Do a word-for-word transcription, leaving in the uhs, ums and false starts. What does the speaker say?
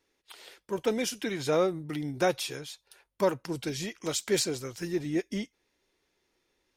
Però també s'utilitzaven blindatges per protegir les peces d'artilleria i.